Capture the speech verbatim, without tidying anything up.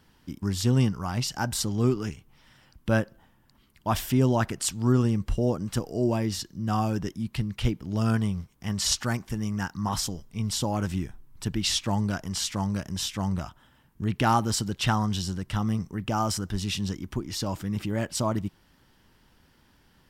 resilient race, absolutely. But I feel like it's really important to always know that you can keep learning and strengthening that muscle inside of you to be stronger and stronger and stronger, regardless of the challenges that are coming, regardless of the positions that you put yourself in. If you're outside of your